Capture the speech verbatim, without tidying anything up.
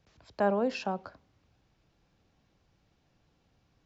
второй шаг